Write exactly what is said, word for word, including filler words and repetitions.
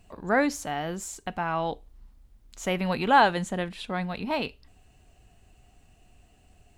Rose says about saving what you love instead of destroying what you hate.